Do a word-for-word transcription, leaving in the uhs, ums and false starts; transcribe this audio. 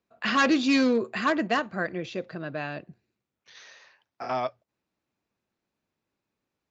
How did you, how did that partnership come about? Uh,